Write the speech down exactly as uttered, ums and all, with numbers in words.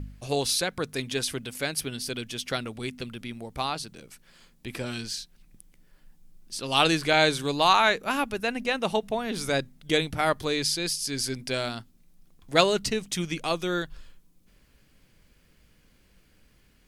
a whole separate thing just for defensemen instead of just trying to weight them to be more positive, because a lot of these guys rely. Ah, but then again, the whole point is that getting power play assists isn't uh, relative to the other